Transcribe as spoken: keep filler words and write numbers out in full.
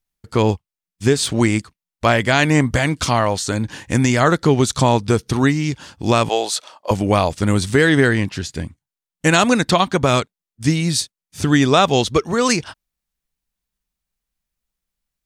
this week by a guy named Ben Carlson, and the article was called The Three Levels of Wealth, and it was very, very interesting. And I'm going to talk about these three levels, but really